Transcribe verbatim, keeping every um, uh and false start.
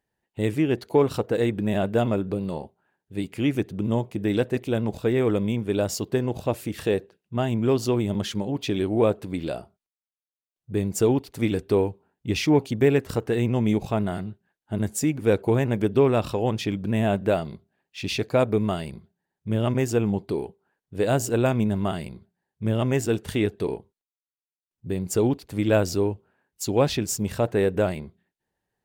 העביר את כל חטאי בני האדם על בנו, והקריב את בנו כדי לתת לנו חיי עולמים ולעשותנו חפי חטא. מה אם לא זוהי המשמעות של אירוע הטבילה? באמצעות טבילתו, ישוע קיבל את חטאינו מיוחנן, הנציג והכהן הגדול האחרון של בני האדם, ששקע במים, מרמז על מותו, ואז עלה מן המים, מרמז על תחייתו. באמצעות טבילה זו, צורה של סמיכת הידיים,